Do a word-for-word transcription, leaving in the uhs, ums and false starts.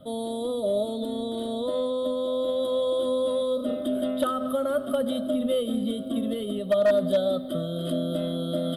olur. Çap kanatқа жеткирбей жеткирбей бара жатты.